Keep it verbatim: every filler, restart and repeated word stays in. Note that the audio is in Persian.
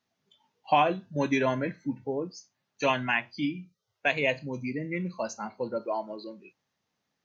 حال مدیرعامل فودهولز، جان مکی و هیئت مدیره نمی‌خواستند خود را به آمازون بگویند.